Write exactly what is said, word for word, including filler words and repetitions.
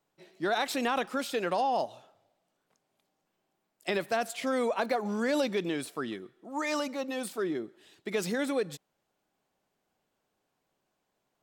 you're actually not a Christian at all. And if that's true, I've got really good news for you. Really good news for you. Because here's what